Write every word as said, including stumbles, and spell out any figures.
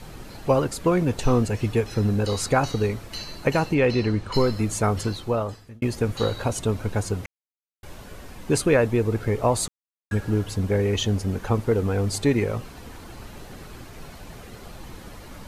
While exploring the tones I could get from the metal scaffolding, I got the idea to record these sounds as well and use them for a custom percussive drum. This way I'd be able to create all sorts of rhythmic loops and variations in the comfort of my own studio.